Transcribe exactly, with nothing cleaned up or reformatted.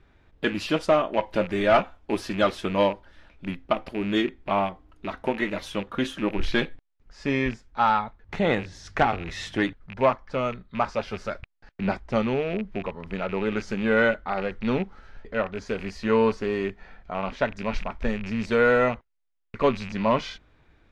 Émission ça, ou attendez au signal sonore, li patronné par la congrégation Christ le Rocher. C'est à quinze Carey Street, Brockton, Massachusetts. N'attendons pour qu'on vienne adorer le Seigneur avec nous. Heure de service, c'est euh, chaque dimanche matin, dix heures. École du dimanche.